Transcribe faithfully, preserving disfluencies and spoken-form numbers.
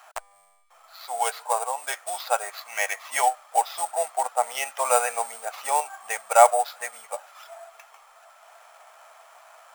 Su escuadrón de húsares mereció por su comportamiento la denominación de Bravos de Vivas.